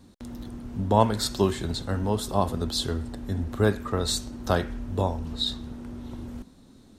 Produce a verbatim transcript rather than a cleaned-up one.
Bomb explosions are most often observed in bread crust type bombs.